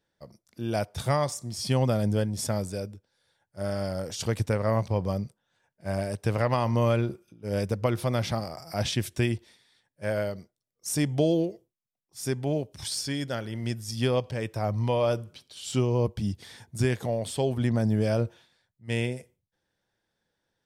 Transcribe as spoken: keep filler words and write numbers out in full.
la transmission dans la nouvelle Nissan Z, euh, je trouvais qu'elle était vraiment pas bonne. Euh, elle était vraiment molle. Euh, elle était pas le fun à, à shifter. Euh, c'est beau, c'est beau pousser dans les médias, puis être à mode, puis tout ça, puis dire qu'on sauve les manuels. Mais